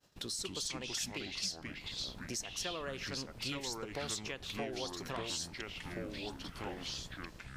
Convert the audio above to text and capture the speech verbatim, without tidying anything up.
to supersonic, to supersonic speeds. speeds. This acceleration, This acceleration gives the pulse jet forward thrust.